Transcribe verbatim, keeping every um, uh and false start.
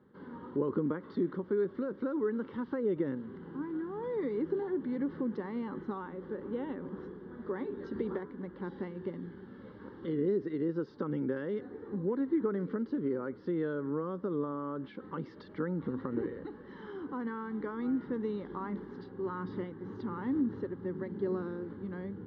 Welcome back to Coffee with Fleur. Fleur, we're in the cafe again. I know, isn't it a beautiful day outside? But yeah, it's great to be back in the cafe again. It is, it is a stunning day. What have you got in front of you? I see a rather large iced drink in front of you. I know, I'm going for the iced latte this time instead of the regular, you know,